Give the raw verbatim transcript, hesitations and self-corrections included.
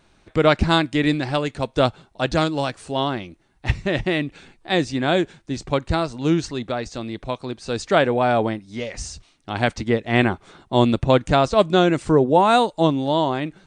but I can't get in the helicopter. I don't like flying. And as you know, this podcast loosely based on the apocalypse. So straight away I went, yes, I have to get Anna on the podcast. I've known her for a while online,